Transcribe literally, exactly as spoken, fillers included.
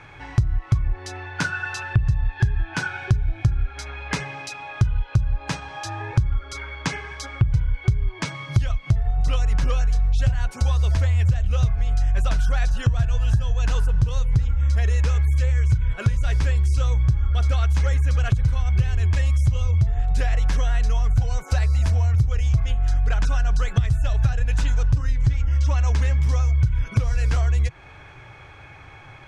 Yo, bloody, bloody. Shout out to all the fans that love me. As I'm trapped here, I know there's no one else above me. Headed upstairs, at least I think so. My thoughts racing, but I should calm down and think slow. Daddy crying, knowing for a fact these worms would eat me. But I'm trying to break myself out and achieve a three feet. Trying to win, bro. Learning, earning it.